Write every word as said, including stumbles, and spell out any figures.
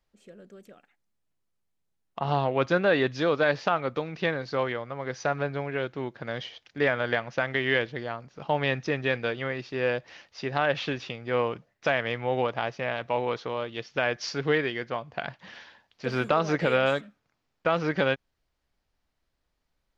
学了多久了？啊，我真的也只有在上个冬天的时候有那么个三分钟热度，可能是练了两三个月这个样子。后面渐渐的，因为一些其他的事情，就再也没摸过它。现在包括说也是在吃灰的一个状态，就是当时我这也是。可能，当时可能